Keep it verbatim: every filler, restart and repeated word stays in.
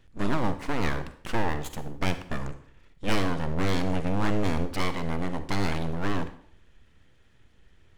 The whole crowd crawls to the backbone, yelled and ran, leaving one man dead and another dying in the road.